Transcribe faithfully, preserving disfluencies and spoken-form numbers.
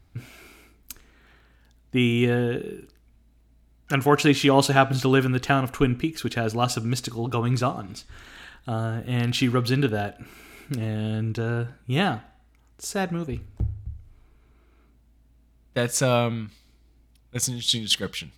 The uh, unfortunately, she also happens to live in the town of Twin Peaks, which has lots of mystical goings-ons, uh, and she rubs into that. And uh, yeah, it's a sad movie. That's um, that's an interesting description.